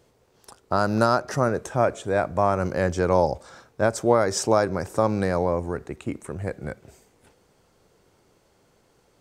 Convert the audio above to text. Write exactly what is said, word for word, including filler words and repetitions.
I'm not trying to touch that bottom edge at all. That's why I slide my thumbnail over it to keep from hitting it.